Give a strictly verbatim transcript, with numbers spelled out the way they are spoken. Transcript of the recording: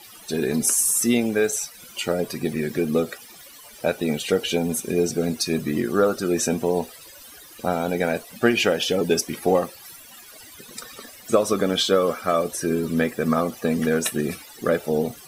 in seeing this, try to give you a good look at the instructions. It is going to be relatively simple. Uh, and again, I'm pretty sure I showed this before. It's also going to show how to make the mount thing. There's the rifle